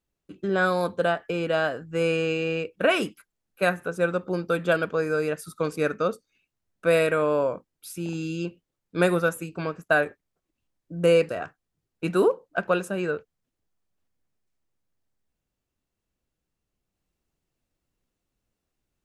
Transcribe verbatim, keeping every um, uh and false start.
La otra era de Rake, que hasta cierto punto ya no he podido ir a sus conciertos, pero sí me gusta así como que estar de vea. ¿Y tú? ¿A cuáles has ido?